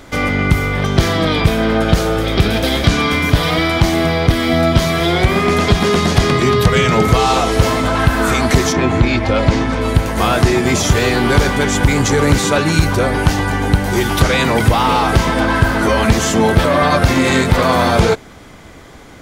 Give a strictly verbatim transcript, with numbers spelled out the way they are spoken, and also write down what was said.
Il treno va finché c'è vita, ma devi scendere per spingere in salita. Il treno va con il suo capitale.